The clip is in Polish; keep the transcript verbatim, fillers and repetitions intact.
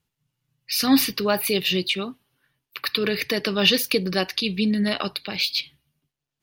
Są sytuacje w życiu, w których te towarzyskie dodatki winny odpaść.